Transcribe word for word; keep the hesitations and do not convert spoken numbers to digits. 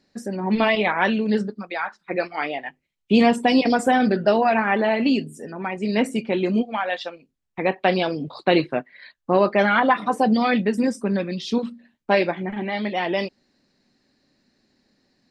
بس ان هم يعلوا نسبه مبيعات في حاجه معينه. في ناس تانية مثلا بتدور على ليدز، ان هم عايزين ناس يكلموهم علشان حاجات تانية مختلفه. فهو كان على حسب نوع البيزنس كنا بنشوف طيب احنا هنعمل اعلان